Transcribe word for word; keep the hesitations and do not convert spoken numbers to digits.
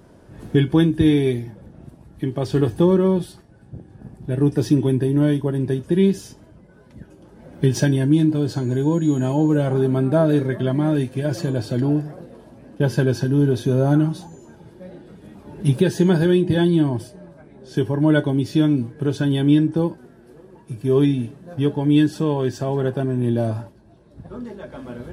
El puente en Paso Los Toros, la ruta cincuenta y nueve y cuarenta y tres, el saneamiento de San Gregorio, una obra demandada y reclamada y que hace a la salud, que hace a la salud de los ciudadanos, y que hace más de veinte años se formó la Comisión Pro Saneamiento y que hoy dio comienzo a esa obra tan anhelada. ¿Dónde es la cámara?